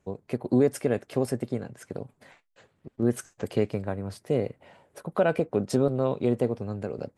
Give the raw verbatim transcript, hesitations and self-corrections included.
結構植え付けられて強制的なんですけど、植え付けた経験がありまして、そこから結構自分のやりたいことなんだろうだっ